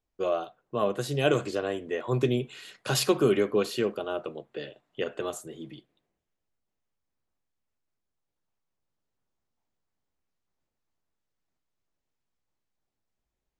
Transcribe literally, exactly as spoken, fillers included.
は、まあ私にあるわけじゃないんで、本当に賢く旅行しようかなと思ってやってますね、日々。